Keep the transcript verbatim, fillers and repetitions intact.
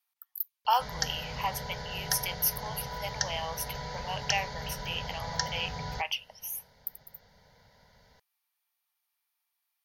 Ugly has been used in schools within Wales to promote diversity and eliminate prejudice.